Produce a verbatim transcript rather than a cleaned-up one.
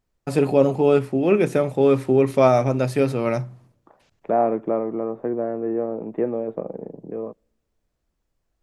hacer jugar un juego de fútbol que sea un juego de fútbol fa- fantasioso, ¿verdad? Claro, claro, claro, exactamente, yo entiendo eso. eh, Yo